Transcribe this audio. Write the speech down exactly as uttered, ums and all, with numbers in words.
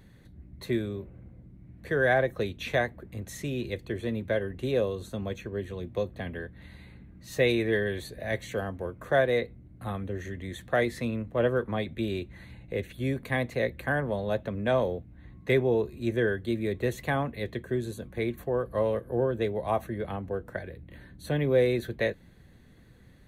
to periodically check and see if there's any better deals than what you originally booked under. Say there's extra onboard credit, um, there's reduced pricing, whatever it might be. If you contact Carnival and let them know, they will either give you a discount if the cruise isn't paid for, or, or they will offer you onboard credit. So anyways, with that